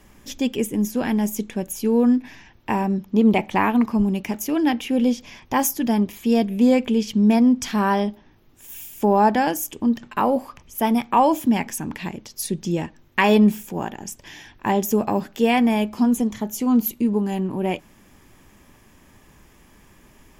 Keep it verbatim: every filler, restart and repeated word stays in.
Wichtig ist in so einer Situation, ähm, neben der klaren Kommunikation natürlich, dass du dein Pferd wirklich mental forderst und auch seine Aufmerksamkeit zu dir einforderst. Also auch gerne Konzentrationsübungen oder